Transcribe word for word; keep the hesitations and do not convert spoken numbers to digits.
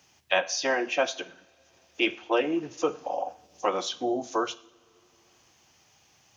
At Cirencester, he played football for the school first